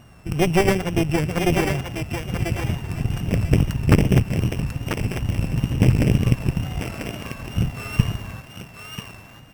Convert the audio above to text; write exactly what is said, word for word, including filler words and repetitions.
Video yan, naka-video, naka-video yan.